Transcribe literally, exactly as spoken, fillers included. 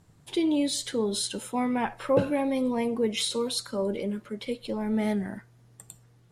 Often use tools to format programming language source code in a particular manner.